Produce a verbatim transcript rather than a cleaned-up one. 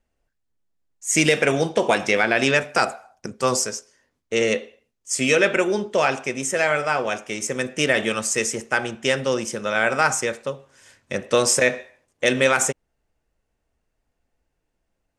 Si le pregunto cuál lleva la libertad. Entonces, eh, si yo le pregunto al que dice la verdad o al que dice mentira, yo no sé si está mintiendo o diciendo la verdad, ¿cierto? Entonces, él me va a